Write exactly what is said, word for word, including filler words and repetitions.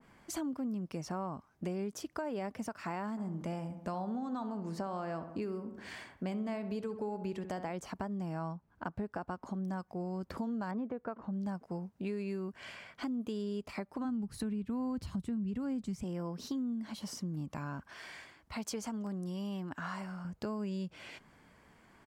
삼구님께서 내일 치과 예약해서 가야 하는데 너무너무 무서워요. 유. 맨날 미루고 미루다 날 잡았네요. 아플까봐 겁나고 돈 많이 들까 겁나고 유유. 한디 달콤한 목소리로 저 좀 위로해주세요. 힝 하셨습니다. 팔칠삼구님 아유 또 이